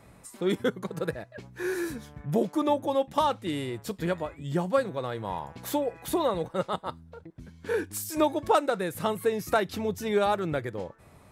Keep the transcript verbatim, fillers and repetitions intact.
ということで僕のこのパーティーちょっとやっぱやばいのかな今クソクソなのかなツチノコパンダで参戦したい気持ちがあるんだけど